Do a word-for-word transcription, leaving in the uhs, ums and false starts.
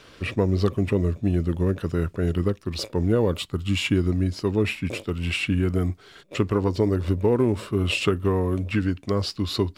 Już mamy zakończone w gminie Dogołęka, tak jak pani redaktor wspomniała, czterdzieści jeden miejscowości, czterdzieści jeden przeprowadzonych wyborów, z czego dziewiętnaście sołtysów